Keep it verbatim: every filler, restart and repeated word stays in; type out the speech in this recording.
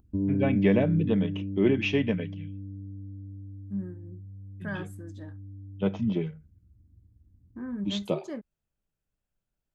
Fransızdan gelen mi demek? Öyle bir şey demek yani. Hmm, Latince. Fransızca. Latince. Hmm, Usta. Latince.